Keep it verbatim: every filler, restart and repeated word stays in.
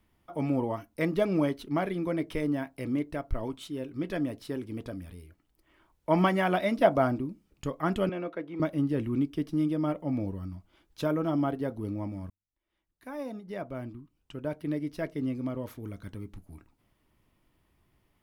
Omurwa en jang'wech maringo ne Kenya e mita prauchiel, mita mia achiel gi mita mia ariyo. Omanyala en jabandu, to anto aneno ka gima en jaluo nikech nyinge mar Omurwa no chalo na mar jagweng'wa moro. Ka en jabandu to dak ne gichake nying mar Wafula kata Wepukulu.